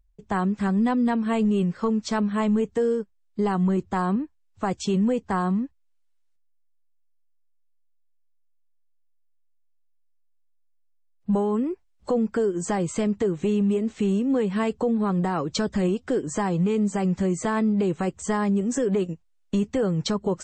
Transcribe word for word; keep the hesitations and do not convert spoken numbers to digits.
tám tháng năm năm hai nghìn không trăm hai mươi tư là mười tám và chín mươi tám. bốn. Cung cự giải xem tử vi miễn phí mười hai cung hoàng đạo cho thấy cự giải nên dành thời gian để vạch ra những dự định, ý tưởng cho cuộc